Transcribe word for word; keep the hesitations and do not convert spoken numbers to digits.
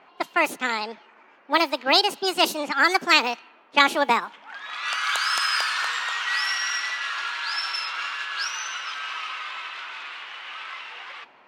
the first time, one of the greatest musicians on the planet, Joshua Bell.